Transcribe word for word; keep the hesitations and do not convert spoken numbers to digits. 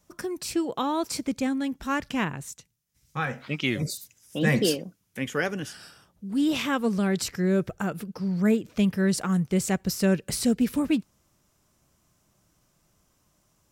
Welcome to all to the Downlink podcast. Hi. Thank you. Thanks. Thank Thanks. you. Thanks for having us. We have a large group of great thinkers on this episode. So before we